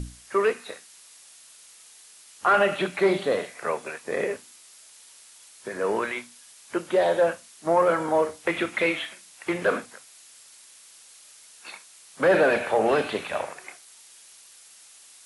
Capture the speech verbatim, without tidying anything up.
to riches. Uneducated progresses slowly to gather more and more education in the middle. Whether politically